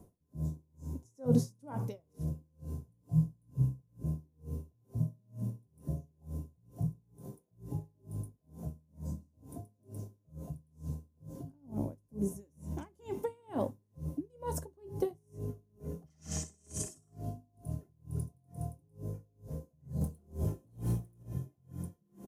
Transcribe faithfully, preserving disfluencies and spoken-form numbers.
It's so destructive.